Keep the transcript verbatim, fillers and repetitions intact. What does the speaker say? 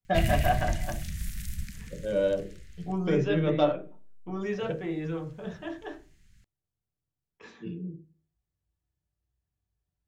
É, O Luiz é inclusive, eu peso. tava. O Luiz é peso.